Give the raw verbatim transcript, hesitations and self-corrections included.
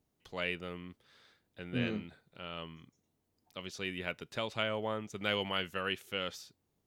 play them. And then, mm. um, obviously, you had the Telltale ones, and they were my very first